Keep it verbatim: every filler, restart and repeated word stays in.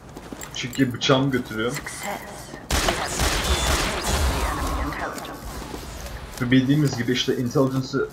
Çünkü bıçağımı götürüyorum. Ve bildiğimiz gibi işte intelligence'ı